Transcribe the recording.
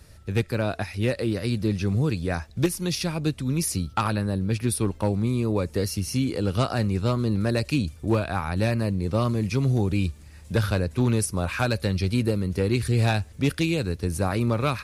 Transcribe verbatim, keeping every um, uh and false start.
ذكرى إحياء عيد الجمهورية. باسم الشعب التونسي أعلن المجلس القومي والتأسيسي إلغاء النظام الملكي وإعلان النظام الجمهوري. دخلت تونس مرحلة جديدة من تاريخها بقيادة الزعيم الراحل